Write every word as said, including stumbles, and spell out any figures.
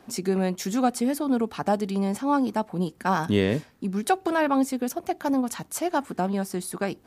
지금은 주주가치 훼손으로 받아들이는 상황이다 보니까 예. 이 물적 분할 방식을 선택하는 것 자체가 부담이었을 수가